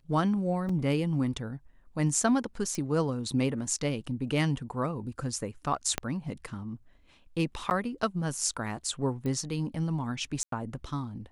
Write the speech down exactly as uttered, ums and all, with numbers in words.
One warm day in winter, when some of the pussy willows made a mistake and began to grow because they thought spring had come, a party of muskrats were visiting in the marsh beside the pond.